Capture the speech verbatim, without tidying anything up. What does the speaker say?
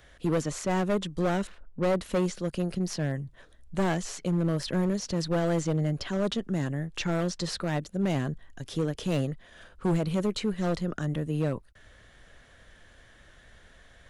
He was a savage, bluff, red-faced-looking concern. Thus, in the most earnest as well as in an intelligent manner, Charles describes the man, Aquila Cain, who had hitherto held him under the yoke.